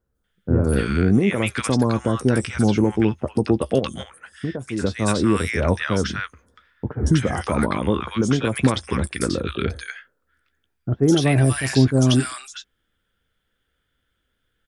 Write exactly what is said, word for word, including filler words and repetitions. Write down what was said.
Öö, niin minkälaista samaa tämä kierrätysmuovi lopulta, lopulta on? Mitä siitä saa irti ja onko se, onko se hyvää kamaa? Minkälaiset markkinat sille löytyy? No siinä vaiheessa, kun se on